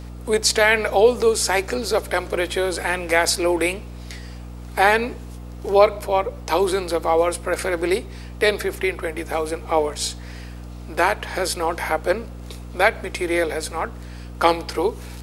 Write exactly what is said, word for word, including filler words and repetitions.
withstand all those cycles of temperatures and gas loading and work for thousands of hours, preferably ten, fifteen, twenty thousand hours. That has not happened. That material has not come through.